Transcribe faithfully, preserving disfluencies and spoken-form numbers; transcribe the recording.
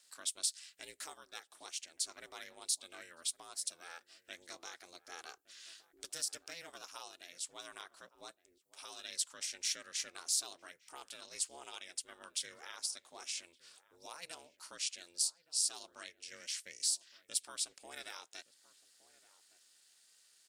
Christmas, and you covered that question. So if anybody wants to know your response to that, they can go back and look that up. But this debate over the holidays, whether or not what holidays Christians should or should not celebrate, prompted at least one audience member to ask the question, why don't Christians celebrate Jewish feasts? This person pointed out that